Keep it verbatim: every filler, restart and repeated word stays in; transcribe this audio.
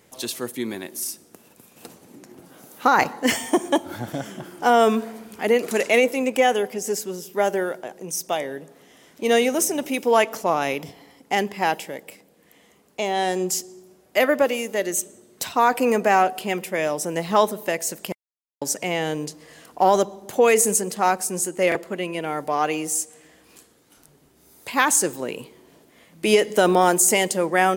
just for a few minutes. Hi. um, I didn't put anything together because this was rather inspired. You know, you listen to people like Clyde and Patrick, and everybody that is talking about chemtrails and the health effects of chemtrails and all the poisons and toxins that they are putting in our bodies passively, be it the Monsanto Roundup